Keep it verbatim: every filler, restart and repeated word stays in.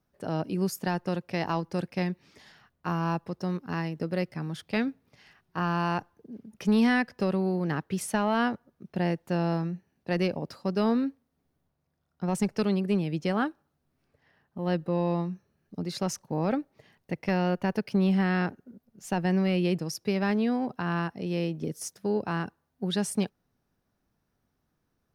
ilustrátorke, autorke a potom aj dobrej kamoške. A kniha, ktorú napísala pred, pred jej odchodom, vlastne ktorú nikdy nevidela, lebo odišla skôr, tak táto kniha sa venuje jej dospievaniu a jej detstvu a úžasne